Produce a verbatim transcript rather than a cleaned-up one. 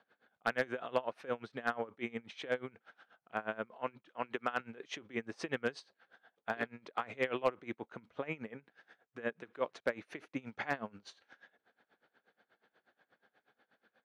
I know that a lot of films now are being shown um, on on demand that should be in the cinemas, and I hear a lot of people complaining that they've got to pay fifteen pounds